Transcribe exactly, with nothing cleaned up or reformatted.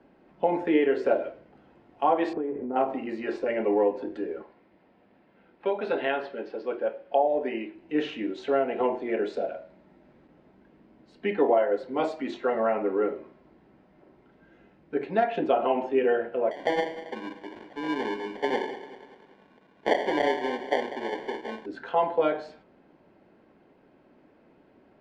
Home theater setup. Obviously not the easiest thing in the world to do. Focus Enhancements has looked at all the issues surrounding home theater setup. Speaker wires must be strung around the room. The connections on home theater electronics is complex